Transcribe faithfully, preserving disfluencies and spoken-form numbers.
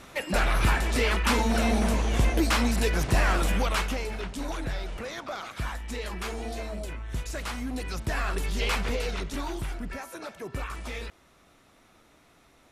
Not a hot damn clue. Beating these niggas down is what I came to do, and I ain't playing by a hot damn rule. Shaking you niggas down if you ain't paying your dues. We passing up your block and